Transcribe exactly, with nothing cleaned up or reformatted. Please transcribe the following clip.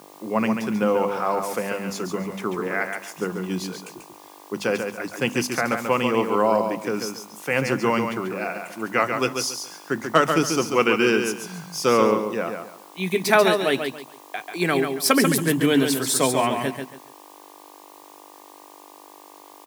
wanting to know how fans are going to react to their music, which I, I think is kind of funny overall because fans are going to react regardless, regardless of what it is. So, yeah. You can tell that, like, you know, somebody who's been doing this for so long has